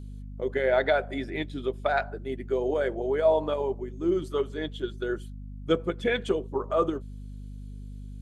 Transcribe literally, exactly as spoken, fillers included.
Okay, I got these inches of fat that need to go away. Well, we all know if we lose those inches, there's the potential for other